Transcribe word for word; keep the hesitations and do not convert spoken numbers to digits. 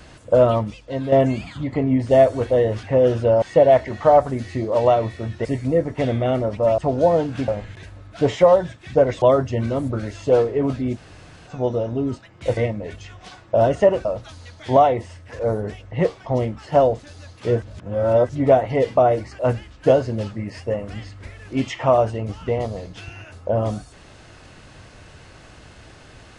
Um, and then you can use that with a has a set actor property to allow for a significant amount of uh, to one the, the shards that are large in numbers, so it would be possible to lose damage. Uh, I said it uh, life or hit points health if uh, you got hit by a dozen of these things, each causing damage. Um,